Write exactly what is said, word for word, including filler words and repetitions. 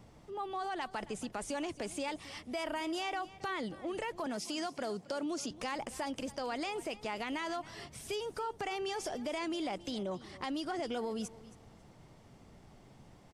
De modo la participación especial de Raniero Palm, un reconocido productor musical san cristobalense que ha ganado cinco premios Grammy Latino. Amigos de Globovisión.